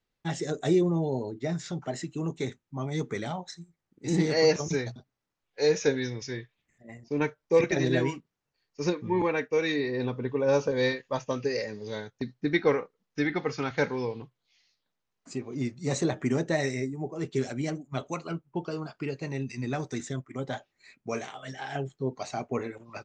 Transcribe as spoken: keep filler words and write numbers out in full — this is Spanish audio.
Ah, sí, hay uno, Jansson, parece que uno que es más medio pelado, sí. Mm, Ese es el Ese, protagonista. ese mismo, sí. Eh, Es un sí, actor que también tiene la un, vi. es un muy Mm. buen actor y en la película esa se ve bastante bien, o sea, tí- típico, típico personaje rudo, ¿no? Sí, po, y, y hace las piruetas, eh, yo me acuerdo es que había, algo- me acuerdo un poco de unas piruetas en el, en el auto, y hicieron piruetas, volaba el auto, pasaba por una